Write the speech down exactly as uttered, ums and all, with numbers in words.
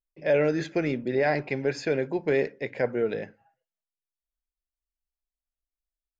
Erano disponibili anche in versione coupé e cabriolet.